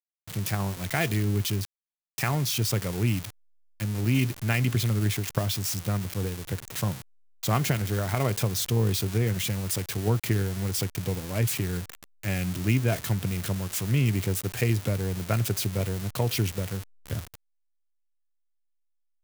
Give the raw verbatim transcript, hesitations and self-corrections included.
talent like I do, which is talent's just like a lead. And the lead, ninety percent of the research process is done before they ever pick up the phone. So I'm trying to figure out, how do I tell the story so they understand what it's like to work here and what it's like to build a life here, and leave that company and come work for me because the pay's better and the benefits are better and the culture's better. Yeah.